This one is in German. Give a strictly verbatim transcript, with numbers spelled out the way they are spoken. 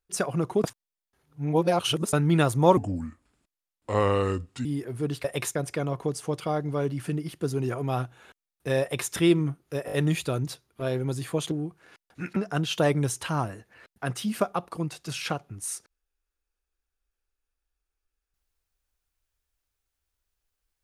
ist ja auch eine Kurz... Minas Morgul. Äh, die, die würde ich ex ganz gerne noch kurz vortragen, weil die finde ich persönlich auch immer äh, extrem äh, ernüchternd. Weil wenn man sich vorstellt, ein ansteigendes Tal, ein tiefer Abgrund des Schattens.